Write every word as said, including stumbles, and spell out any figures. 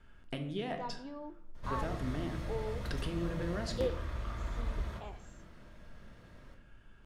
And yet, w without the man, the king would have been rescued.